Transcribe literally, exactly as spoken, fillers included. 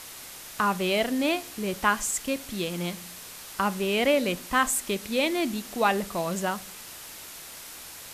Averne le tasche piene. Avere le tasche piene di qualcosa.